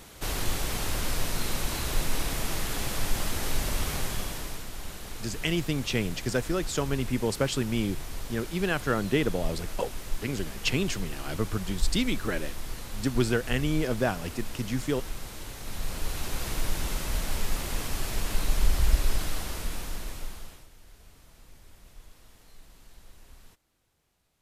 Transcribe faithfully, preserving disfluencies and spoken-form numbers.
Does anything change? Because I feel like so many people, especially me, you know, even after Undateable, I was like, oh, things are going to change for me now. I have a produced T V credit. Did, was there any of that? Like, did, could you feel...